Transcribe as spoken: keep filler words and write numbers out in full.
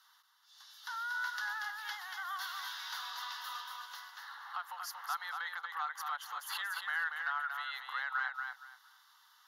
Hi folks, I'm Ian Baker, the product specialist here at American R V in Grand Rapids.